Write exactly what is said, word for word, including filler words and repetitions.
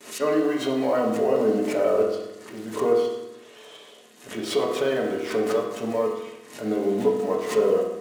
The only reason why I'm boiling the carrots is because if you saute them, they shrink up too much and they will look much better.